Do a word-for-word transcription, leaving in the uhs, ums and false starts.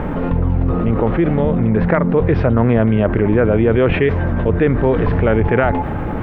Nin confirmo, nin descarto, esa non é a miña prioridade a día de hoxe, o tempo esclarecerá